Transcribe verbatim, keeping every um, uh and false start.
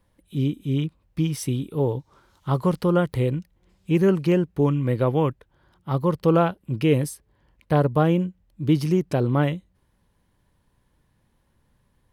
E E P C ᱳ ᱟᱜᱚᱨᱛᱚᱞᱟ ᱴᱷᱮᱱ ᱤᱨᱟᱹᱞᱜᱮᱞ ᱯᱩᱱ ᱢᱮᱜᱟᱣᱟᱴ ᱟᱜᱚᱨᱛᱚᱞᱟ ᱜᱮᱥ ᱴᱟᱨᱵᱟᱭᱤᱱ ᱵᱤᱡᱽᱞᱤ ᱛᱟᱞᱢᱟᱭ